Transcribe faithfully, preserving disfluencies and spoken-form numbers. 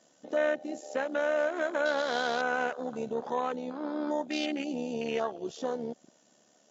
تأتي السماء بدخان مبين يغشى